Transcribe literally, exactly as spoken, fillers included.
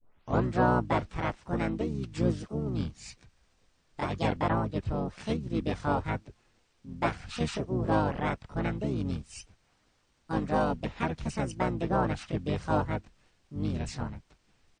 آن را برطرف کننده جز او نیست و اگر برای تو خیری بخواهد بخشش او را رد کننده ای نیست. آن را به هر کس از بندگانش که بخواهد میرساند.